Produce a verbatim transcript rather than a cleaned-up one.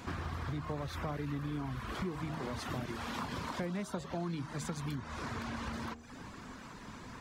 vi povas fari nenion, kio vi povas fari. Kaj ne estas oni, estas vi.